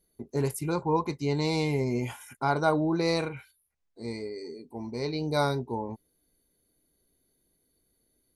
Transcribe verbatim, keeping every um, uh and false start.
el estilo de juego que tiene Arda Güler, eh, con Bellingham, con